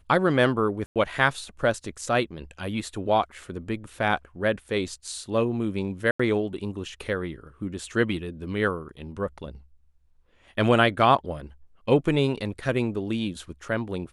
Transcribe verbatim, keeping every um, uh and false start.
I remember with what half-suppressed excitement I used to watch for the big, fat, red-faced, slow-moving, very old English carrier who distributed the Mirror in Brooklyn. And when I got one, opening and cutting the leaves with trembling